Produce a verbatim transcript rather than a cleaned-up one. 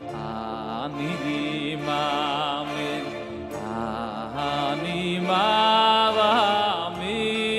אני מאמין, אני מאמין